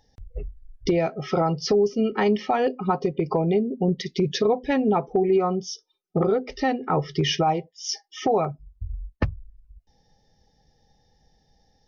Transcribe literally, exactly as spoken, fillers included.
Der Franzoseneinfall hatte begonnen und die Truppen Napoleons rückten auf die Schweiz vor.